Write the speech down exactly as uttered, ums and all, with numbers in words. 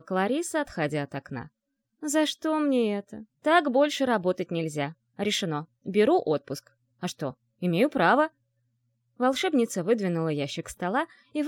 Клариса, отходя от окна. «За что мне это? Так больше работать нельзя. Решено. Беру отпуск. А что, имею право?» Волшебница выдвинула ящик стола и